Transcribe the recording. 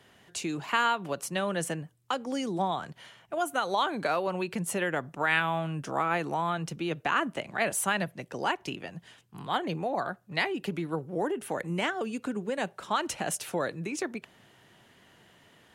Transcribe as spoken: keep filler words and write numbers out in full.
to have what's known as an ugly lawn. It wasn't that long ago when we considered a brown, dry lawn to be a bad thing, right? A sign of neglect even. Not anymore. Now you could be rewarded for it. Now you could win a contest for it. And these are because